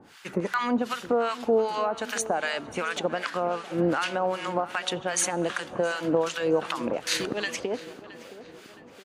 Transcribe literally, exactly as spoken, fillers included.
Am început cu această stare psihologică, pentru că al meu nu va face șase ani decât în douăzeci și doi octombrie. Vă le scrieți?